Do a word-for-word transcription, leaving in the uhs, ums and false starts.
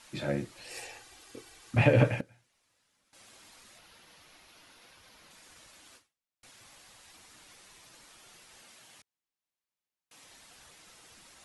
Is hij...